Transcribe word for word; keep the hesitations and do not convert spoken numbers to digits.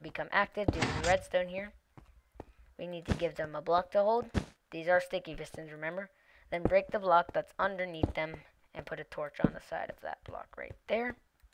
become active due to the redstone here. We need to give them a block to hold. These are sticky pistons, remember? Then break the block that's underneath them and put a torch on the side of that block right there.